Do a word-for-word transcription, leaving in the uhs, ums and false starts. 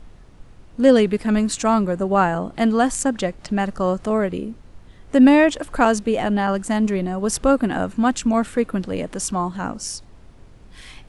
Lily becoming stronger the while, and less subject to medical authority. The marriage of Crosbie and Alexandrina was spoken of much more frequently at the small house.